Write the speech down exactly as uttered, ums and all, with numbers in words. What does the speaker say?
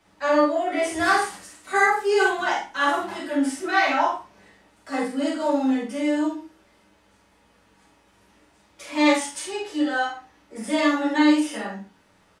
And with this nice perfume, what I hope you can smell, because we're going to do testicular examination.